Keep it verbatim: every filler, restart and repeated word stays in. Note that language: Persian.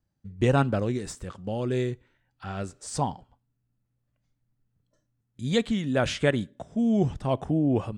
برن برای استقبال از سام. یکی لشکری کوه تا کوه